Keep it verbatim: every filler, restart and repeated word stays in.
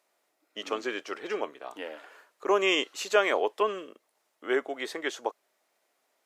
이 전세 대출을 해준 겁니다. 예. 그러니 시장에 어떤 왜곡이 생길 수밖에